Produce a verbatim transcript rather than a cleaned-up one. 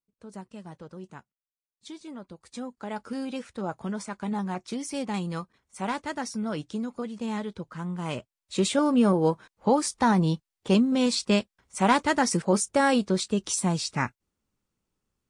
とだけが届いた。種々の特徴からクーレフトはこの魚が中生代のサラタダスの生き残りであると考え、種称名をフォスターに献名してサラタダス・フォスターイとして記載した。